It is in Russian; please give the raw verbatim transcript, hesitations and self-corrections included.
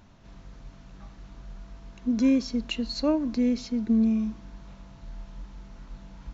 десять часов десять дней